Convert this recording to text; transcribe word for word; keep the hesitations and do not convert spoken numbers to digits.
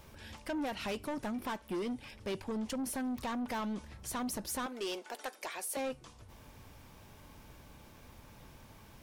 今日喺高等法院被判終身監禁，三十三年不得假釋。